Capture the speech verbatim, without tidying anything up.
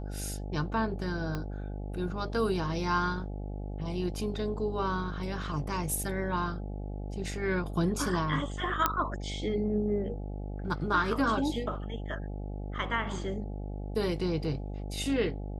凉拌的，比如说豆芽呀，还有金针菇啊，还有海带丝儿啊，就是混起来。海带丝好好吃，哪哪一个好吃？清爽那个海带丝。对对对，就是